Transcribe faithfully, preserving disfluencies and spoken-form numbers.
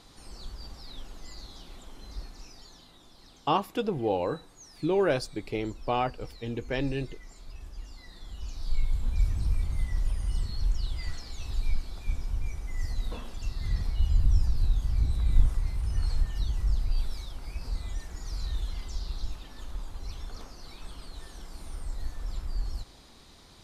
After the war, Flores became part of independent